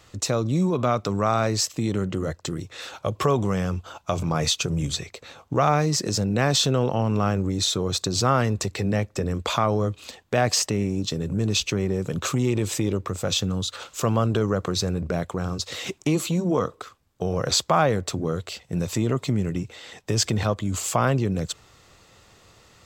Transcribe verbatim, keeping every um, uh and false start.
to tell you about the Rise Theater Directory, a program of Maestro Music. Rise is a national online resource designed to connect and empower backstage and administrative and creative theater professionals from underrepresented backgrounds. If you work or aspire to work in the theater community, this can help you find your next